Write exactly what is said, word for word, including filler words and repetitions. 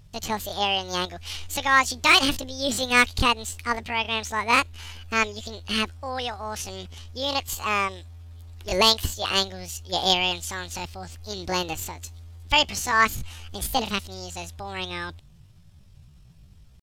to tell us the area and the angle. So guys, you don't have to be using ArchiCAD and other programs like that. Um, you can have all your awesome units, um, your lengths, your angles, your area, and so on and so forth in Blender. So it's very precise instead of having to use those boring old